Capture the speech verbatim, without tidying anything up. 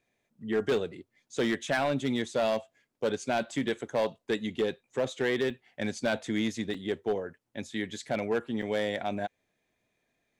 your ability. So you're challenging yourself, but it's not too difficult that you get frustrated, and it's not too easy that you get bored. And so you're just kind of working your way on that